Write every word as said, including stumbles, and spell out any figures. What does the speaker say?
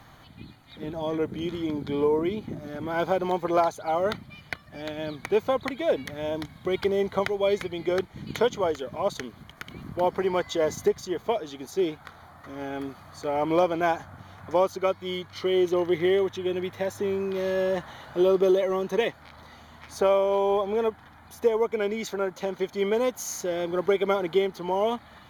in all their beauty and glory. Um, I've had them on for the last hour. Um, they felt pretty good. Um, breaking in comfort wise, they've been good. Touch wise, they're awesome. Ball pretty much uh, sticks to your foot, as you can see. Um, so I'm loving that. I've also got the trays over here, which you're going to be testing uh, a little bit later on today. So I'm going to stay working on these for another ten fifteen minutes. Uh, I'm going to break them out in a game tomorrow.